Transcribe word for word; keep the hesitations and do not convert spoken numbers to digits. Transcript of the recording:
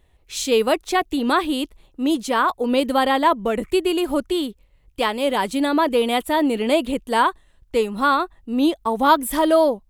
शेवटच्या तिमाहीत मी ज्या उमेदवाराला बढती दिली होती त्याने राजीनामा देण्याचा निर्णय घेतला तेव्हा मी अवाक झालो.